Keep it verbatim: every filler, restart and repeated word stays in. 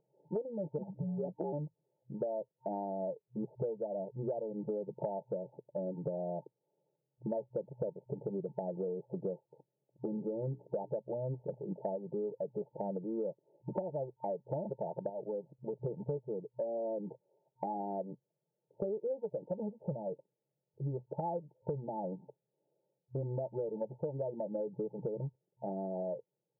wouldn't make it different, but uh, you still gotta you gotta enjoy the process. And uh, my step to start is continue to find ways to just win games, stack up wins. That's what we try to do at this time of the year. The thing I, I planned to talk about was with Peyton Pritchard, and um, so here's the thing. Coming here tonight, he was tied for ninth in net rating with a certain guy you might know, Jason Tatum. Uh,